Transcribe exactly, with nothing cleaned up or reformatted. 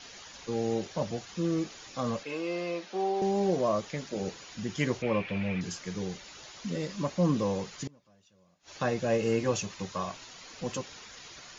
と、まあ、僕、あの、英語は結構できる方だと思うんですけど、で、まあ、今度、次の会社は海外営業職とかをちょっ